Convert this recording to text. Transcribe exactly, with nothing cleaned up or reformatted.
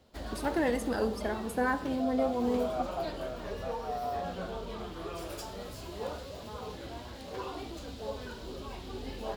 مش فاكره الاسم قوي بصراحه، بس انا عارفه ان هما ليهم اغنيه فيه.